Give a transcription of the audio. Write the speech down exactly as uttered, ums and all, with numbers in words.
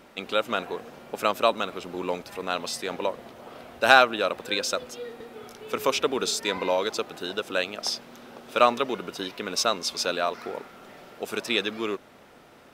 Enklare för människor och framförallt människor som bor långt från närmaste systembolag. Det här vill vi göra på tre sätt. För det första borde Systembolagets öppettider förlängas. För det andra borde butiker med licens få sälja alkohol. Och för det tredje borde